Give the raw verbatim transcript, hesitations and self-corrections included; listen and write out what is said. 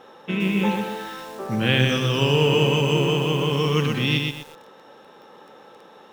May the Lord be